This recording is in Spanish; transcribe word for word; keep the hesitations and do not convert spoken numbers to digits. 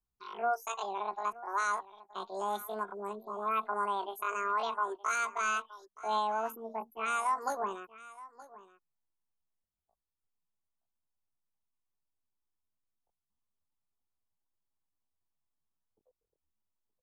rusa, que yo creo que tú la has probado, que aquí le decimos como una ensalada como de, de zanahoria con papa, huevos sancochados, muy buena, muy buena.